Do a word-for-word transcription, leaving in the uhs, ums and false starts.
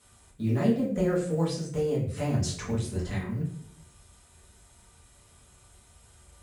United their forces, they advanced towards the town.